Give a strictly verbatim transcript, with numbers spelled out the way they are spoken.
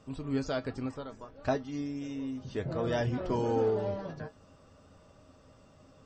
sulhu yasa aka ci nasara ba. Kaji Shekau ya hito